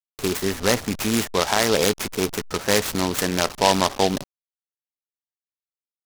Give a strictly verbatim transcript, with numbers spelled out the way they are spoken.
cases, refugees were highly educated professionals in their former home